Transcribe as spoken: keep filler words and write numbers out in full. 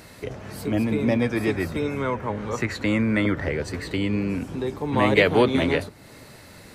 मैंने मैंने तुझे दे दी। मैं उठाऊंगा। सिक्सटीन नहीं उठाएगा, सिक्सटीन महंगा है, बहुत महंगा है।